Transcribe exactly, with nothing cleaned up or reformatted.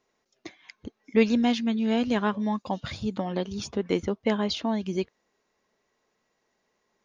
Le limage manuel est rarement compris dans la liste des opérations exécutables.